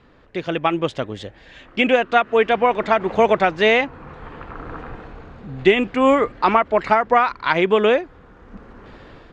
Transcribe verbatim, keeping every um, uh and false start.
খালি বান ব্যৱস্থা কৰিছে কিন্তু এটা পৰিতাপৰ কথা দুখৰ কথা যে ড্ৰেইনটোৰ আমাৰ পথাৰৰ পৰা আহিবলৈ